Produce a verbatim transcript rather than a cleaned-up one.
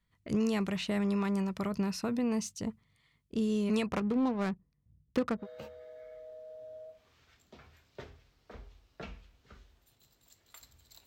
не обращая внимания на породные особенности и не продумывая то, как...